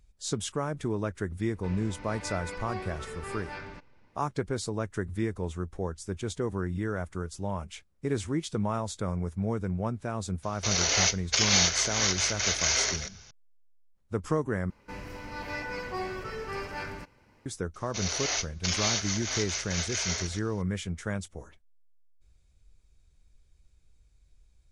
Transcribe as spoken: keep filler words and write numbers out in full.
Subscribe to Electric Vehicle News Bite-Size Podcast for free. Octopus Electric Vehicles reports that just over a year after its launch, it has reached a milestone with more than one thousand five hundred companies joining its salary sacrifice scheme. The program reduce their carbon footprint and drive the U K's transition to zero-emission transport.